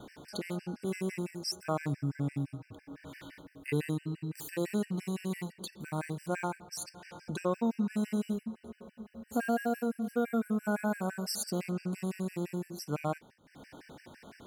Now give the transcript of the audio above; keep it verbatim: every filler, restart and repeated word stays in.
my vast domain, everlasting is thy